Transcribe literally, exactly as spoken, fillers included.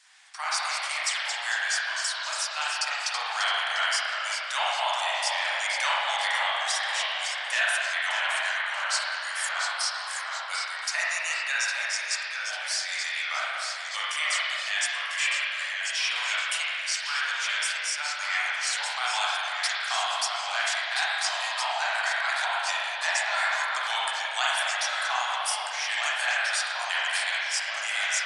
Prostate Cancer Awareness Month. Let's not tiptoe around, guys. We don't want the exam. We don't want the conversation. We definitely don't want to request a reference. But pretending it doesn't exist won't save anybody. Look, cancer didn't ask permission. It showed up kicking, spread the chest, and suddenly I had to sort my life into two columns. What actually matters and all that crap I thought did. That's why I wrote the book, Life in Two Columns. Shit like that. Everything is